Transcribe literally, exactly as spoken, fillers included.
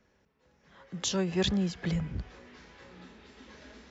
джой вернись блин